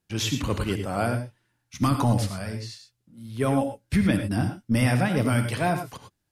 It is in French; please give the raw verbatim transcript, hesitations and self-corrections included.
je suis propriétaire, je m'en confesse. Ils n'ont plus maintenant, mais avant, il y avait un grave